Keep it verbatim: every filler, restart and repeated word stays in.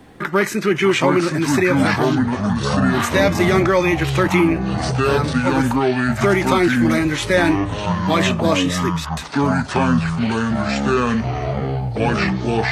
breaks into a Jewish home in, in the city of Hebron, stabs a young girl at the age of thirteen, um, thirty times from what I understand, while she, while she sleeps. thirty times from what I understand, while she, while she